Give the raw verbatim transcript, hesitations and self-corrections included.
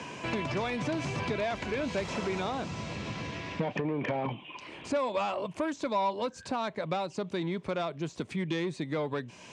Who joins us? Good afternoon. Thanks for being on. Good afternoon, Kyle. So, uh, first of all, let's talk about something you put out just a few days ago